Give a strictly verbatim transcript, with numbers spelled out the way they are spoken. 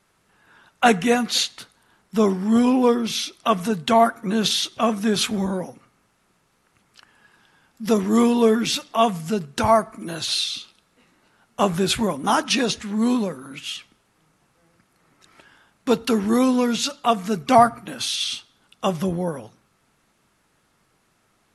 against the rulers of the darkness of this world. The rulers of the darkness of this world. Not just rulers, but the rulers of the darkness of the world.